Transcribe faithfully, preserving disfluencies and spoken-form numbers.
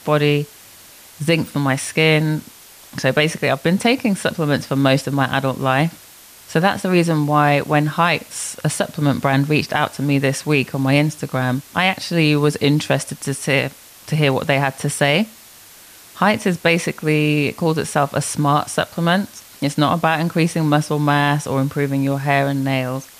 body, zinc for my skin. So basically I've been taking supplements for most of my adult life. So that's the reason why when Heights, a supplement brand, reached out to me this week on my Instagram, I actually was interested to see, to hear what they had to say. Heights is basically, it calls itself a smart supplement. It's not about increasing muscle mass or improving your hair and nails.